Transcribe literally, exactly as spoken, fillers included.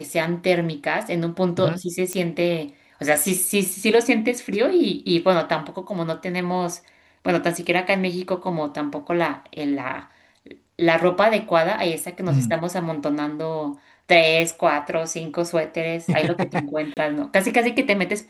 sean térmicas, en un punto Ujú. sí se siente, o sea, sí, sí, sí lo sientes frío y, y bueno, tampoco como no tenemos, bueno, tan siquiera acá en México como tampoco la, el- la, la ropa adecuada, ahí está que nos Mm. estamos amontonando tres, cuatro, cinco suéteres, ahí lo que te encuentras, ¿no? Casi casi que te metes